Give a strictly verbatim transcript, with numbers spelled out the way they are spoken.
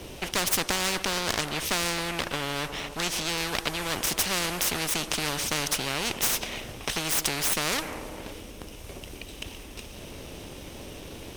You've got a Bible on your phone or with you and you want to turn to Ezekiel thirty-eight, please do so.